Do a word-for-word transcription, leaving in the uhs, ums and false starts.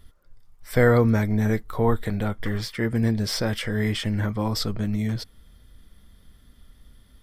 Ferromagnetic core conductors driven into saturation have also been used.